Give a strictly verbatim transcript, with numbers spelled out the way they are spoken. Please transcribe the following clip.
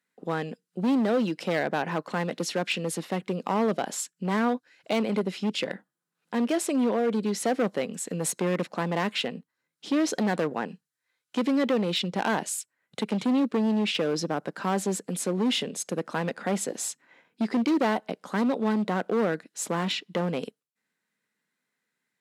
One, we know you care about how climate disruption is affecting all of us, now and into the future. I'm guessing you already do several things in the spirit of climate action. Here's another one. Giving a donation to us to continue bringing you shows about the causes and solutions to the climate crisis. You can do that at climate one dot org slash donate.